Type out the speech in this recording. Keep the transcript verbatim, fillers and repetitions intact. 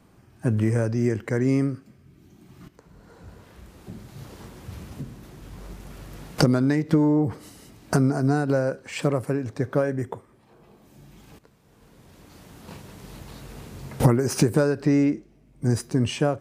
الجهادي الكريم، تمنيت أن أنال شرف الالتقاء بكم والاستفادة من استنشاق